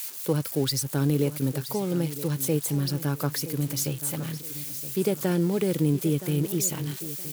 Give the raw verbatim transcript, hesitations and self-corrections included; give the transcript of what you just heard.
tuhatkuusisataaneljäkymmentäkolme - tuhatseitsemänsataakaksikymmentäseitsemän. Pidetään modernin tieteen isänä.